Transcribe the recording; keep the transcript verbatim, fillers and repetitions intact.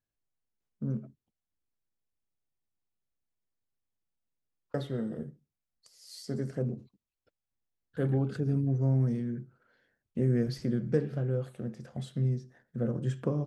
Mm. Parce que c'était très beau. Très beau, très émouvant. Et euh, il y a eu aussi de belles valeurs qui ont été transmises, les valeurs du sport,